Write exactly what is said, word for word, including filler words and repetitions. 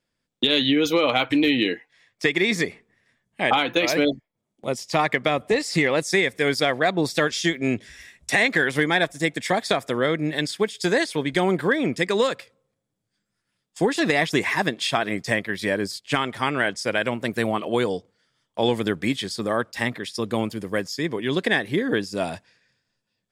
Yeah, you as well. Happy New Year. Take it easy. All right, All right thanks, man. Let's talk about this here. Let's see if those uh, rebels start shooting tankers. We might have to take the trucks off the road and, and switch to this. We'll be going green. Take a look. Fortunately, they actually haven't shot any tankers yet. As John Conrad said, I don't think they want oil all over their beaches, so there are tankers still going through the Red Sea. But what you're looking at here is uh,